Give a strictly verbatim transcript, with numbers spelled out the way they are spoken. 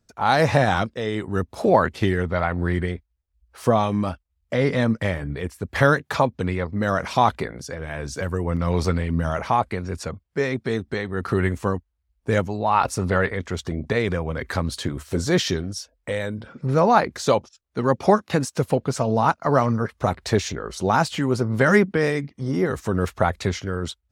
I have a report here that I'm reading from A M N. It's the parent company of Merritt Hawkins. And as everyone knows the name Merritt Hawkins, it's a big, big, big recruiting firm. They have lots of very interesting data when it comes to physicians and the like. So the report tends to focus a lot around nurse practitioners. Last year was a very big year for nurse practitioners